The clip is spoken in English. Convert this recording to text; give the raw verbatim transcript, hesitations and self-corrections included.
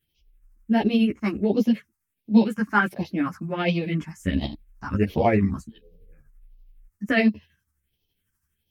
let me think. What was the what was the first question you asked? Why you're interested in it? That was it. Why? Wasn't it? So